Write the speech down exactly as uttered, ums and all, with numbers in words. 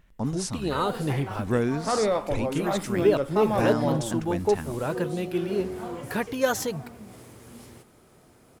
फूटी आंख नहीं भागी। वे अपने गलत मंसूबों को पूरा करने के लिए घटिया से